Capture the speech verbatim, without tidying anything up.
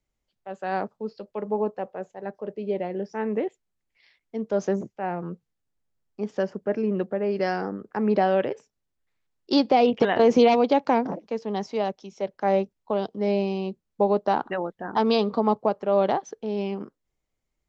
pasa justo por Bogotá, pasa la cordillera de los Andes, entonces está está súper lindo para ir a, a miradores. Y de ahí te Claro, puedes ir a Boyacá, que es una ciudad aquí cerca de, Co- de Bogotá, de Bogotá. también como a cuatro horas. eh,